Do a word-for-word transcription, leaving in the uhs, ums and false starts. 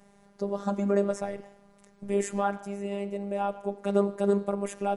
तो वहाँ भी बड़े मसाइल हैं, बेशुमार चीज़ें हैं जिनमें आपको कदम कदम पर मुश्किलात